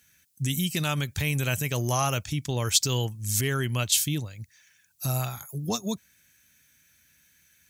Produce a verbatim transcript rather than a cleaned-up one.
the economic pain that I think a lot of people are still very much feeling. Uh, what, what?